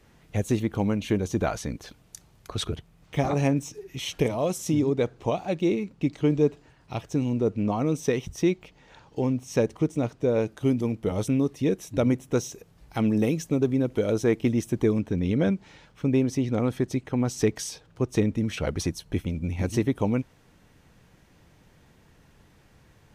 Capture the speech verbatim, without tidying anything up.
Herzlich willkommen, schön, dass Sie da sind. Grüß Gott. Karl-Heinz Strauß, C E O der P O R A G, gegründet achtzehnhundertneunundsechzig und seit kurz nach der Gründung börsennotiert, damit das am längsten an der Wiener Börse gelistete Unternehmen, von dem sich neunundvierzig Komma sechs Prozent im Streubesitz befinden. Herzlich willkommen.